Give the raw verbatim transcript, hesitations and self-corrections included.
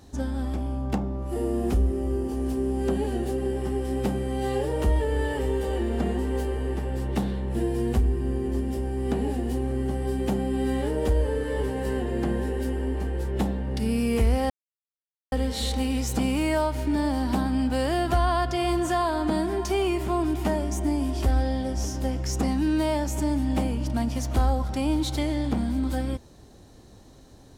Schließt die offene Hand, bewahrt den Samen tief und fest. Nicht alles wächst im ersten Licht, manches braucht den stillen Rest.